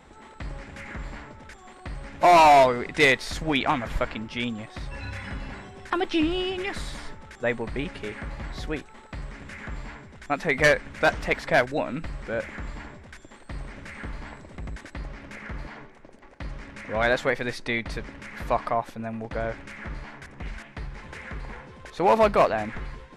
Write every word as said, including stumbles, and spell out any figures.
Oh, it did. Sweet. I'm a fucking genius. I'm a genius. Labeled B key. Sweet. That take care. That takes care of one, but. Right. Let's wait for this dude to fuck off, and then we'll go. So what have I got then?